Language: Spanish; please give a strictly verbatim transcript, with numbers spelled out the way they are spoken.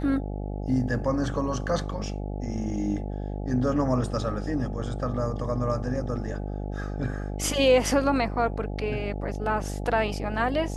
mm. y te pones con los cascos y, y entonces no molestas al vecino, puedes estar la, tocando la batería todo el día. Sí, eso es lo mejor porque pues las tradicionales